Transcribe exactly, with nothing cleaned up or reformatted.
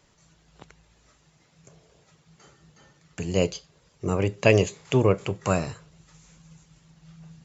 блядь мавританец дура тупая